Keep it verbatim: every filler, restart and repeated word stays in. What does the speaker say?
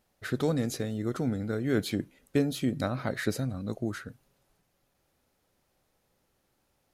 是多年前一个著名的越剧编剧南海十三郎的故事。